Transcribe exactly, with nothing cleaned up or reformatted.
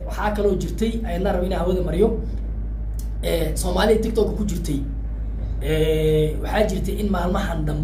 waxaa kaloo jirtay ayna rabina hawada mariyo ee Soomaaliya TikTok ku jirtay ee waxaa jirtay in maalmahan